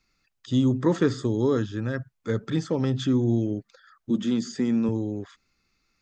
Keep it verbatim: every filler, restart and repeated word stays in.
que o professor hoje, né, é, principalmente o, o de ensino